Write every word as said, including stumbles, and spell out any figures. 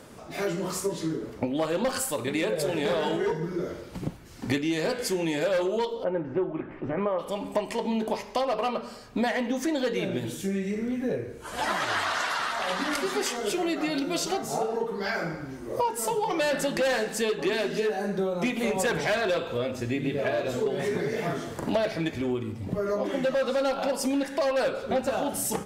الحاج ما خسرش لينا والله ما خسر، قال لي هاتوني ها هو، قال لي هاتوني ها هو، انا مزوق لك زعما تنطلب منك واحد الطلب راه ما عنده فين غادي يبان. الشوني ديال الوداد كيفاش الشوني ديال باش غتصورك معاه غتصور معاه انت كاع انت كاع دير لي انت بحالك انت دير لي بحالك الله يرحم لك الوالدين. دابا دابا انا طلبت منك طلب انت خذ